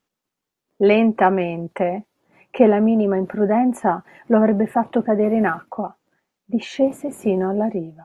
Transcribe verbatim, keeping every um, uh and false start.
Lentamente, che la minima imprudenza lo avrebbe fatto cadere in acqua, discese sino alla riva.